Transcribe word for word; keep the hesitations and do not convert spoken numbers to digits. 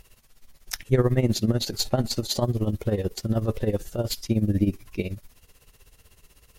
He remains the most expensive Sunderland player to never play a first-team league game.